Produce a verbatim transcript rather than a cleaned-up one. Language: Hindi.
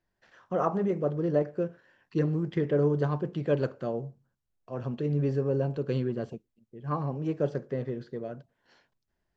और आपने भी एक बात बोली लाइक कि हम मूवी थिएटर हो जहाँ पे टिकट लगता हो, और हम तो इनविजिबल हैं, हम तो कहीं भी जा सकते हैं, फिर हाँ हम ये कर सकते हैं फिर उसके बाद।